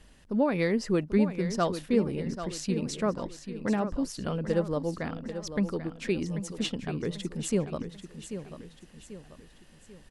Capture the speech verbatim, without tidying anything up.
The warriors, who had breathed themselves freely in the preceding struggle, were now posted on a bit of level ground, sprinkled with trees in sufficient numbers to conceal them.